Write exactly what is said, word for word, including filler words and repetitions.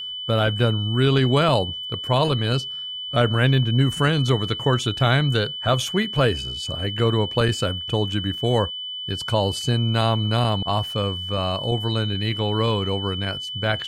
but I've done really well. The problem is I've ran into new friends over the course of time that have sweet places. I go to a place I've told you before. It's called Sin Nam Nam off of uh, Overland and Eagle Road over in that back